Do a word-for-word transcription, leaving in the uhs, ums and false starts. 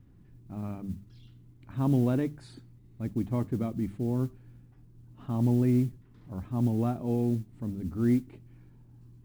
Um, homiletics, like we talked about before, homily or homileo from the Greek,